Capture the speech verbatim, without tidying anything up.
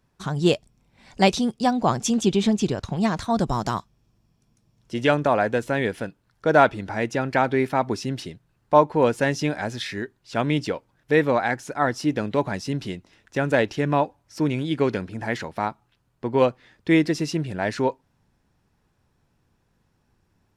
行业。来听央广经济之声记者童亚涛的报道。即将到来的三月份，各大品牌将扎堆发布新品，包括三星 S 十、小米九、vivo X 二十七 等多款新品将在天猫、苏宁易购等平台首发。不过，对于这些新品来说，